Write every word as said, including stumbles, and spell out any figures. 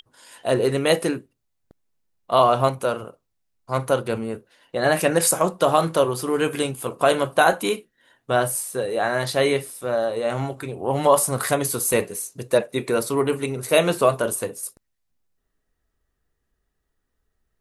الانميات ال... اه هانتر. هانتر جميل. يعني انا كان نفسي احط هانتر وسولو ليفلينج في القائمه بتاعتي، بس يعني انا شايف آه، يعني هم ممكن يبقوا هم اصلا الخامس والسادس بالترتيب كده، سولو ليفلينج الخامس وهانتر السادس.